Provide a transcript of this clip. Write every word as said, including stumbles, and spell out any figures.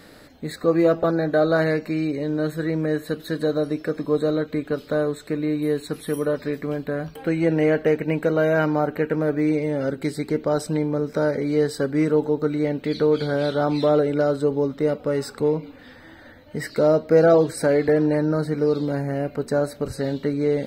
इसको भी अपन ने डाला है कि नर्सरी में सबसे ज्यादा दिक्कत गोजालट्टी करता है, उसके लिए ये सबसे बड़ा ट्रीटमेंट है। तो ये नया टेक्निकल आया है मार्केट में, अभी हर किसी के पास नहीं मिलता। ये सभी रोगों के लिए एंटीडोट है, रामबाण इलाज जो बोलते हैं आप इसको। इसका पेराऑक्साइड नैनो सिल्वर में है पचास परसेंट। ये